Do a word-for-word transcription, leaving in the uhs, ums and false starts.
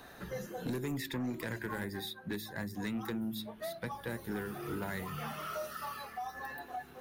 Livingston characterizes this as Lincoln's spectacular lie.